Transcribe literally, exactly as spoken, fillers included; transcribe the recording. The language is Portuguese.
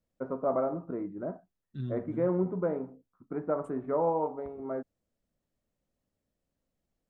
a pessoa trabalha no trade, né? Uhum. É que ganham muito bem. Precisava ser jovem, mas